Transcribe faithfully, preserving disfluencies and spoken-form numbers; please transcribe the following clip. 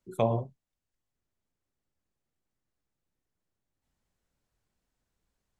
khó.